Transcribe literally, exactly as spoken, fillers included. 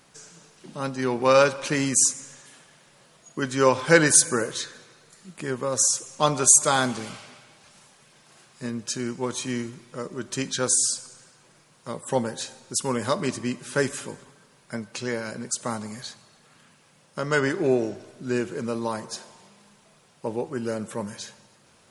under your word. Please, with your Holy Spirit, give us understanding into what you uh, would teach us uh, from it this morning. Help me to be faithful and clear in expounding it. And may we all live in the light of what we learn from it.